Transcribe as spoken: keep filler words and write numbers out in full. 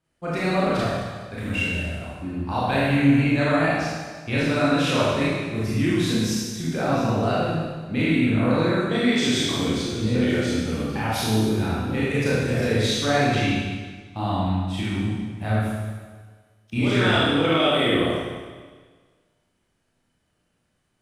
What Dan Leber tell you, the commissioner of the N F L? Mm. I'll bet you he never has. He hasn't been on this show, I think, with you since two thousand eleven, maybe even earlier. Maybe it's just a coincidence. Maybe he hasn't been on. Absolutely not. It, it's, a, it's a strategy um, to have easier. What about, what about A-Rod?